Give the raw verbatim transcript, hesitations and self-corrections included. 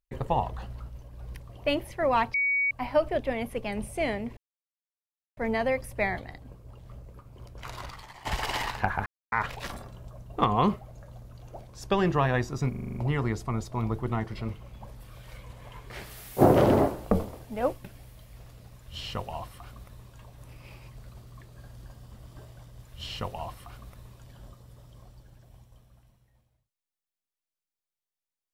the fog. Thanks for watching. I hope you'll join us again soon for another experiment. Aw. Spilling dry ice isn't nearly as fun as spilling liquid nitrogen. Nope. Show off. Show off.